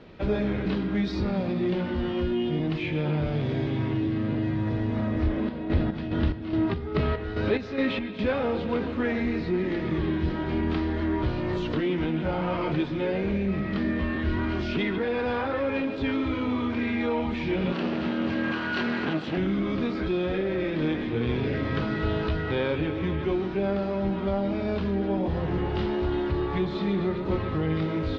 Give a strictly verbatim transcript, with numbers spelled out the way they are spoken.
There beside you in shine. They say she just went crazy, screaming out his name. She ran out into the ocean, and to this day they claim that if you go down by the water, you'll see her footprints